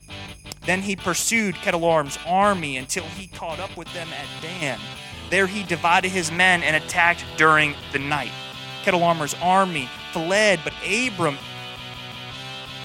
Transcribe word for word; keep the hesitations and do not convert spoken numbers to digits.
Then he pursued Chedorlaomer's army until he caught up with them at Dan. There he divided his men and attacked during the night. Chedorlaomer's army fled, but Abram